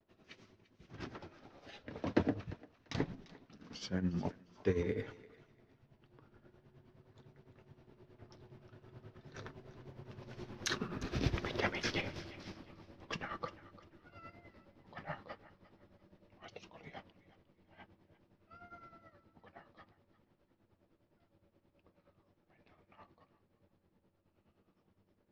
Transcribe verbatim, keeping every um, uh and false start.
sen ottee. Mitä mitkä? Knaaka. Knaaka. Maistusko liian? Knaaka. Mennään naaka.